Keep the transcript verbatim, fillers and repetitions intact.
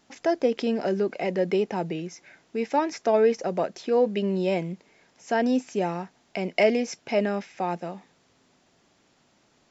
after taking a look at the database, we found stories about Teo Bee Yen, Sunny Sia and Alice Pennefather.